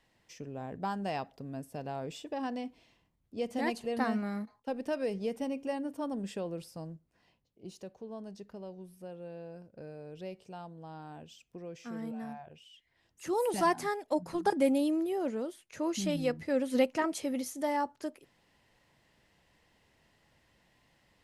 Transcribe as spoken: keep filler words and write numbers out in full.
düşürler. Ben de yaptım mesela o işi ve hani Gerçekten yeteneklerini, mi? tabii tabii, yeteneklerini tanımış olursun. İşte kullanıcı kılavuzları, e, reklamlar, Aynen. broşürler, Çoğunu sitene. zaten Hı hı. okulda deneyimliyoruz. Çoğu Hı şey hı. yapıyoruz. Reklam çevirisi de yaptık.